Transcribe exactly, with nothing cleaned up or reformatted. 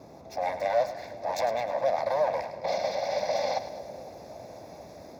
Su identidad, un amigo de la Roble.